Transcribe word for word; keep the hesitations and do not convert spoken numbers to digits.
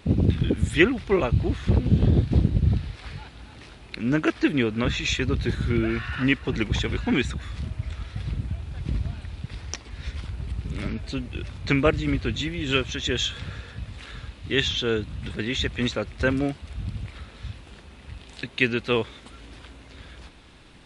Wielu Polaków negatywnie odnosi się do tych niepodległościowych pomysłów. Tym bardziej mnie to dziwi, że przecież jeszcze dwadzieścia pięć lat temu, kiedy to